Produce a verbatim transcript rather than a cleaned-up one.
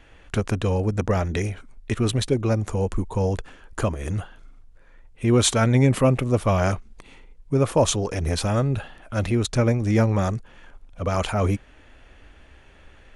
At the door with the brandy, it was Mister Glenthorpe who called, "Come in." He was standing in front of the fire, with a fossil in his hand, and he was telling the young man about how he